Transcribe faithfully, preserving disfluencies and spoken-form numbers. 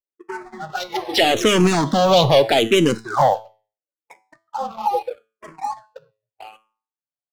假设没有做任何改变的时候，